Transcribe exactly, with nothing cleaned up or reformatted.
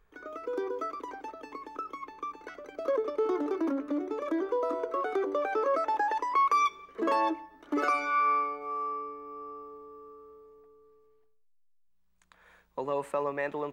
Hello, fellow mandolin